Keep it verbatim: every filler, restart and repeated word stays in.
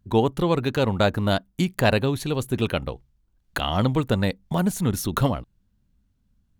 ഗോത്രവർഗ്ഗക്കാർ ഉണ്ടാക്കുന്ന ഈ കരകൗശലവസ്തുക്കൾ കണ്ടോ? കാണുമ്പോൾ തന്നെ മനസ്സിനൊരു സുഖമാണ്.